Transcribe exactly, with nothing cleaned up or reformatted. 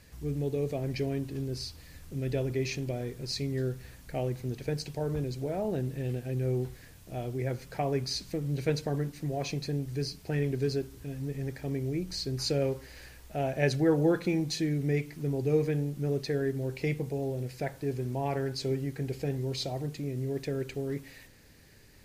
With Moldova, I'm joined in this in my delegation by a senior colleague from the Defense Department as well, and, and I know uh, we have colleagues from the Defense Department from Washington visit, planning to visit in, in the coming weeks. And so uh, as we're working to make the Moldovan military more capable and effective and modern so you can defend your sovereignty and your territory,